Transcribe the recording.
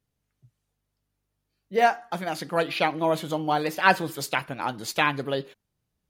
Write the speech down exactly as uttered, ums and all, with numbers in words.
Yeah, I think that's a great shout. Norris was on my list, as was Verstappen, understandably.